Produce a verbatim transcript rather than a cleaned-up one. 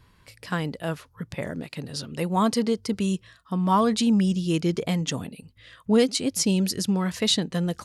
kind of repair mechanism. They wanted it to be homology-mediated end joining, which it seems is more efficient than the